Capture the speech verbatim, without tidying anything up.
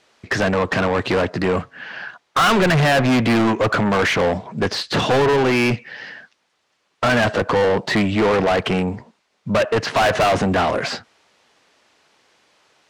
because I know what kind of work you like to do. I'm going to have you do a commercial that's totally unethical to your liking, but it's five thousand dollars.